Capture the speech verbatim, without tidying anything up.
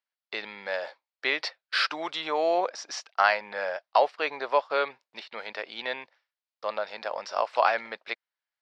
im äh, Bildstudio. Es ist eine aufregende Woche, nicht nur hinter Ihnen, sondern hinter uns auch, vor allem mit Blick